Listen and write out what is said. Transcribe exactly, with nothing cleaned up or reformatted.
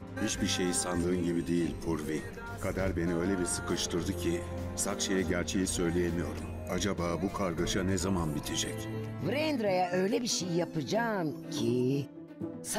Hiçbir şey sandığın gibi değil Purvi. Kader beni öyle bir sıkıştırdı ki Sakşi'ye gerçeği söyleyemiyorum. Acaba bu kargaşa ne zaman bitecek? Vrendra'ya öyle bir şey yapacağım ki